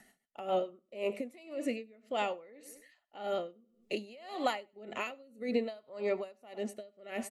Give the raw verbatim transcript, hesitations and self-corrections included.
um, and continuing to give your flowers. Um, yeah, like when I was reading up on your website and stuff, when I